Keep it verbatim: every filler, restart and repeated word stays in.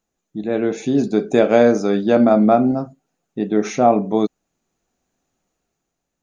Il est le fils de Thérèse Yamaman et de Charles Bauza.